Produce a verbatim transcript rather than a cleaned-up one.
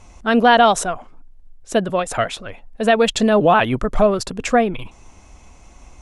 I'm glad also, said the voice harshly, as I wish to know why you propose to betray me.